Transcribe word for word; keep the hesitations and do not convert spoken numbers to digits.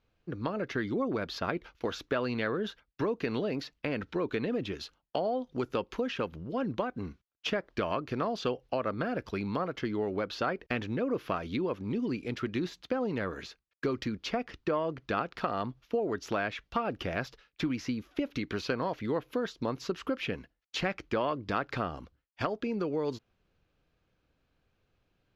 Monitor your website for spelling errors, broken links, and broken images, all with the push of one button. CheckDog can also automatically monitor your website and notify you of newly introduced spelling errors. Go to checkdog.com forward slash podcast to receive fifty percent off your first month subscription. checkdog dot com, helping the world's